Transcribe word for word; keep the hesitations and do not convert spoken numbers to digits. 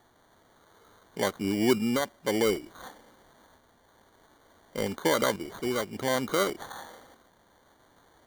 like you would not believe. And quite obviously they can climb trees.